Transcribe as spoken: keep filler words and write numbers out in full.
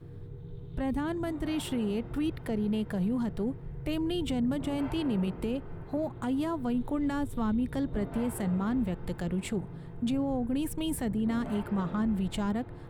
પ્રધાનમંત્રીશ્રીએ tweet કરીને કહ્યું હતું, તેમની જન્મજયંતિ નિમિત્તે હું અય્યા વૈકુંઠના સ્વામીકલ પ્રત્યે સન્માન વ્યક્ત કરું છું, જેઓ ઓગણીસમી સદીના એક મહાન વિચારક